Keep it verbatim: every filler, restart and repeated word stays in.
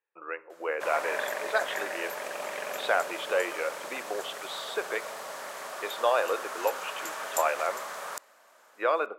Wondering where that is. It's actually in Southeast Asia. To be more specific, it's an island. It belongs to Thailand. The island of